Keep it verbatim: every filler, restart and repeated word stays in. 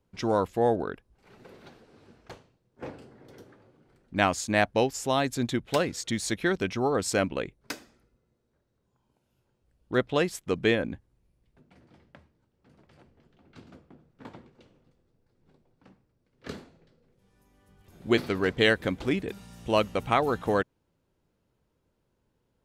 Drawer forward. Now snap both slides into place to secure the drawer assembly. Replace the bin. With the repair completed, plug the power cord